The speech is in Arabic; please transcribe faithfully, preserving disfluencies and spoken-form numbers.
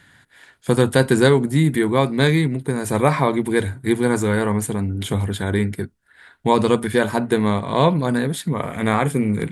الفترة بتاعت التزاوج دي بيوجعوا دماغي، ممكن اسرحها واجيب غيرها، اجيب غيرها صغيرة مثلا شهر شهرين كده، واقعد اربي فيها لحد ما اه ما انا يا باشا، ما انا عارف ان